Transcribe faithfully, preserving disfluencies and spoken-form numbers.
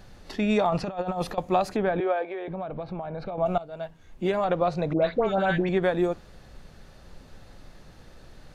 three answer आ जाना, उसका plus की वैल्यू आएगी, एक हमारे पास माइनस का वन आ जाना है, ये हमारे पास नेग्लेक्ट हो जाना, डी की वैल्यू